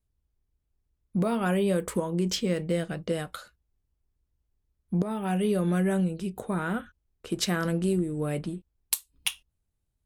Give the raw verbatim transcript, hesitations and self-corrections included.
Bok aryo twokgi tye adek adek bok aryo ma rangigi kwar kicanogi i wi wadi.